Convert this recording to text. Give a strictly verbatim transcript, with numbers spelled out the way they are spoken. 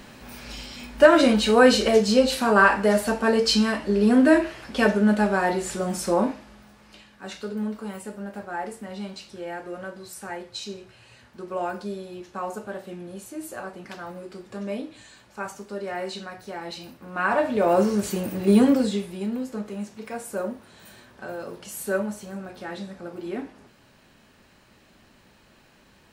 Então, gente, hoje é dia de falar dessa paletinha linda que a Bruna Tavares lançou. Acho que todo mundo conhece a Bruna Tavares, né, gente? Que é a dona do site, do blog Pausa para Feminices. Ela tem canal no YouTube também. Faz tutoriais de maquiagem maravilhosos, assim, lindos, divinos. Não tem explicação uh, o que são, assim, as maquiagens daquela guria.